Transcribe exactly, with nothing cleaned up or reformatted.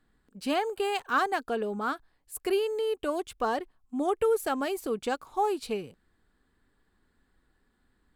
જેમ કે આ નકલોમાં સ્ક્રીનની ટોચ પર મોટું સમયસૂચક હોય છે.